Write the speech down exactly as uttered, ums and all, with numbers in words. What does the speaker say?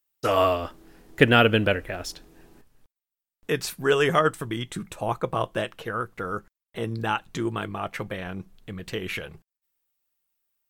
Uh, could not have been better cast. It's really hard for me to talk about that character and not do my Macho Man imitation.